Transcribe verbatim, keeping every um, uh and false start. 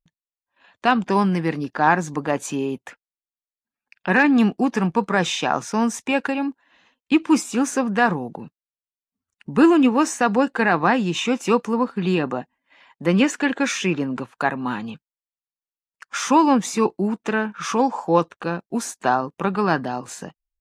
Там-то он наверняка разбогатеет. Ранним утром попрощался он с пекарем и пустился в дорогу. Был у него с собой каравай еще теплого хлеба, да несколько шиллингов в кармане. Шел он все утро, шел ходко, устал, проголодался.